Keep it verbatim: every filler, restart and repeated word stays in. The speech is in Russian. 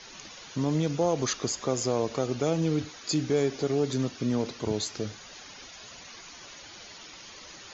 Но мне бабушка сказала, когда-нибудь тебя эта родина пнет просто.